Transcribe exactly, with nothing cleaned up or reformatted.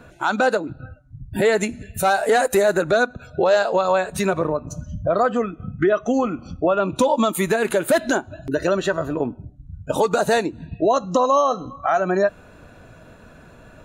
عن بدوي، هي دي. فيأتي هذا الباب ويأتينا بالرد. الرجل بيقول ولم تؤمن في ذلك الفتنة، ده كلام الشافعي في الأم. خد بقى ثاني، والضلال على من يأتي